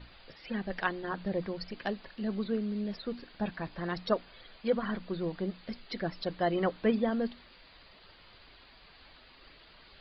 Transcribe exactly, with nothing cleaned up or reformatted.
ሲያበቃና በረዶ ሲቀልጥ ለጉዞ የሚነሱት በርካታ ናቸው። የባህር ጉዞ ግን እጅግ አስቸጋሪ ነው። በየዓመቱ